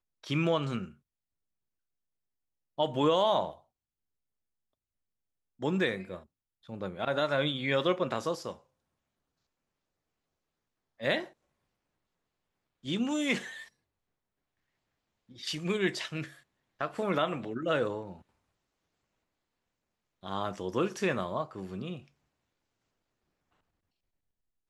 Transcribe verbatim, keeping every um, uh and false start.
김원훈. 아, 뭐야? 뭔데, 그니까. 정답이. 아, 나, 나 이 여덟 번 다 썼어. 에? 이무일, 이무일 장, 작품을 나는 몰라요. 아, 너덜트에 나와? 그분이?